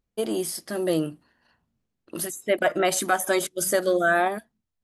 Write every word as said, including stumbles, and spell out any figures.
Isso também. Não sei se você ba- mexe bastante no celular.